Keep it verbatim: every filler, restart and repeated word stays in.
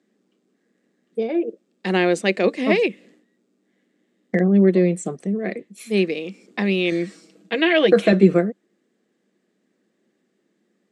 Yay. And I was like, okay. Oh. Apparently we're doing something right. Maybe. I mean, I'm not really... For February.